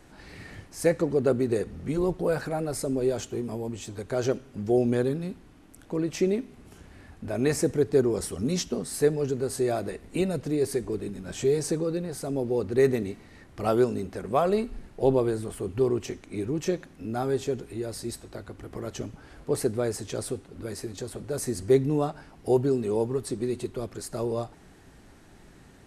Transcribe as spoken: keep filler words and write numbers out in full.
Секако да биде било која храна, само ја што имам обичај да кажам, во умерени количини, да не се претерува со ништо, се може да се јаде и на триесет години, на шеесет години, само во одредени правилни интервали, обавезно со доручек и ручек. Навечер јас исто така препорачувам после дваесет часот, дваесет часот да се избегнува обилни оброци, бидејќи тоа представува